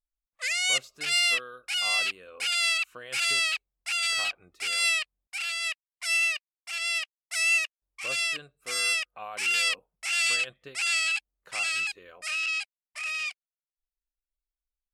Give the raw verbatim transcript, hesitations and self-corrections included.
Bustin' Fur Audio, Frantic Cottontail. Bustin' Fur Audio, Frantic Cottontail.